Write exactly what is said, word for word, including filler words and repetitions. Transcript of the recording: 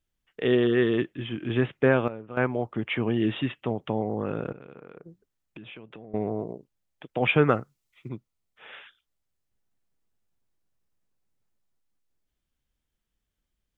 Et j- j'espère vraiment que tu réussisses dans ton, euh, bien sûr, dans, dans ton chemin.